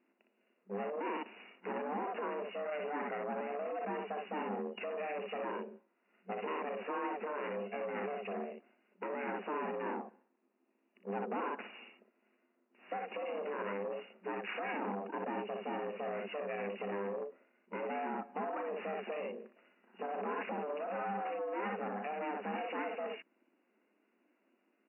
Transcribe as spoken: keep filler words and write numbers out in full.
Nevertheless, an immortal story writer, when they leave a bunch of seven, two days to run, it's happened five times in their history, and they are five and oh. The Bucks, sixteen times, have trailed a bunch of seven series two days to run, and they are oh and fifteen. So the Bucks have literally never in their franchises